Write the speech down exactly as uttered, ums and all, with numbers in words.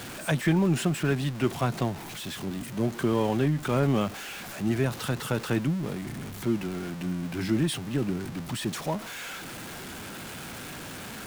Actuellement, nous sommes sous la visite de printemps, c'est ce qu'on dit. Donc, euh, on a eu quand même un, un hiver très, très, très doux, avec un peu de, de, de gelée, si on peut dire, de, de poussée de froid.